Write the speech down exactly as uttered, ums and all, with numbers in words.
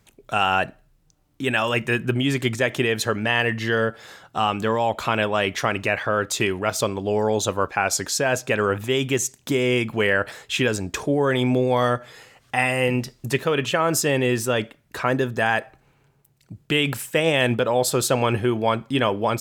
uh, you know, like the, the music executives, her manager, um, they're all kind of like trying to get her to rest on the laurels of her past success, get her a Vegas gig where she doesn't tour anymore. And Dakota Johnson is like kind of that big fan, but also someone who want, you know, wants